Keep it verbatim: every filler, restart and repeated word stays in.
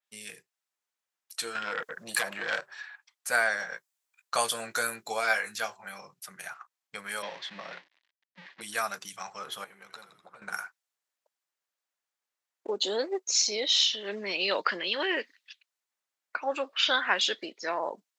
你就是你感觉在高中跟国外人交朋友怎么样？有没有什么不一样的地方，或者说有没有更困难？我觉得其实没有，可能因为高中生还是比较